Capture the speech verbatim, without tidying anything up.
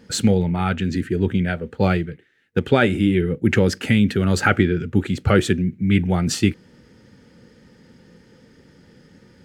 smaller margins if you're looking to have a play. But the play here, which I was keen to, and I was happy that the bookies posted mid one six.